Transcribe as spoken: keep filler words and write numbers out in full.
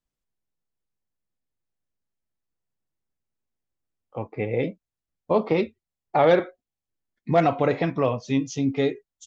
Ok, ok. A ver, bueno, por ejemplo, sin, sin que,